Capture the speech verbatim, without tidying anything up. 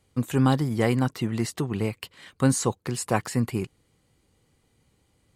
Fru Maria i naturlig storlek på en sockel strax intill.